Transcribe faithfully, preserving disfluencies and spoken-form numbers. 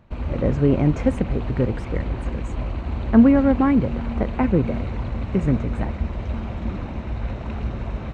as we anticipate the good experiences, and we are reminded that every day isn't exactly